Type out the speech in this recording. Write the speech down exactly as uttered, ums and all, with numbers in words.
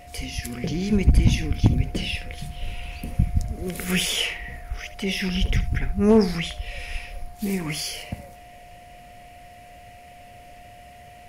T'es jolie, mais t'es jolie, mais t'es jolie. Oui, oui, t'es jolie tout plein. Oh oui, mais oui.